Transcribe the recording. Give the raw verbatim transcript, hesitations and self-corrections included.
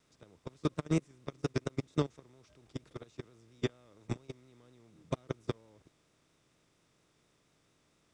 Po prostu taniec jest bardzo dynamiczną formą sztuki, która się rozwija w moim mniemaniu bardzo